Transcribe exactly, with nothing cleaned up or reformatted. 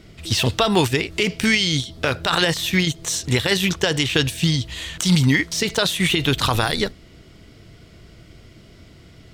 qui sont pas mauvais. Et puis, euh, par la suite, les résultats des jeunes filles diminuent. C'est un sujet de travail.